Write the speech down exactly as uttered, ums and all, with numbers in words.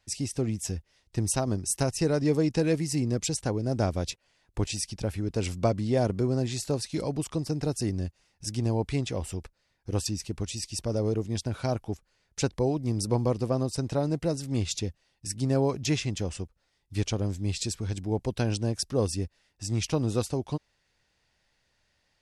stolicy. Tym samym stacje radiowe i telewizyjne przestały nadawać. Pociski trafiły też w Babi Jar, były nazistowski obóz koncentracyjny. Zginęło pięć osób. Rosyjskie pociski spadały również na Charków. Przed południem zbombardowano centralny plac w mieście. Zginęło dziesięć osób. Wieczorem w mieście słychać było potężne eksplozje. Zniszczony został kon...